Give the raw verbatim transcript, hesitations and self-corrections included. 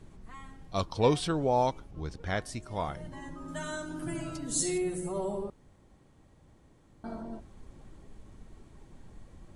A Closer Walk with Patsy Cline.